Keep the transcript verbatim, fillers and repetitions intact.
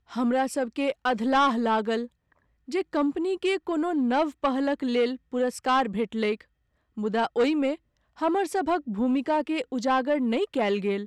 हमरा सभकेँ अधलाह लागल जे कम्पनीकेँ कोनो नव पहलक लेल पुरस्कार भेटलैक मुदा ओहिमे हमर सभक भूमिकाकेँ उजागर नहि कयल गेल।